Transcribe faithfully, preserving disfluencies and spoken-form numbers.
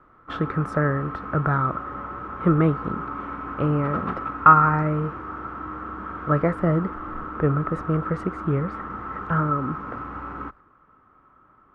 actually concerned about him making. And I, like I said, been with this man for six years. Um,